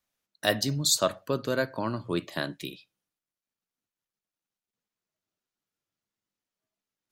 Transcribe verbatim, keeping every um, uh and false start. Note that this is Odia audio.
ଆଜି ମୁଁ ସର୍ପଦ୍ୱାରା କଣ ହୋଇଥାନ୍ତି ।